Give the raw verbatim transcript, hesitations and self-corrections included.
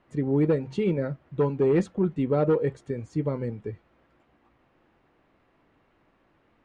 distribuida en China, donde es cultivado extensivamente.